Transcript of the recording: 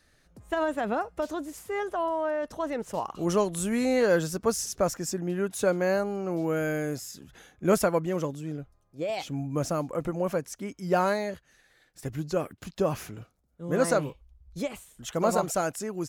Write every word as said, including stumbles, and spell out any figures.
Ça va, ça va. Pas trop difficile ton euh, troisième soir. Aujourd'hui, euh, je sais pas si c'est parce que c'est le milieu de semaine ou... Euh, là, ça va bien aujourd'hui. Là. Yeah! Je me sens un peu moins fatigué. Hier, c'était plus, plus tough. Là. Ouais. Mais là, ça va. Yes! Je commence à me sentir aussi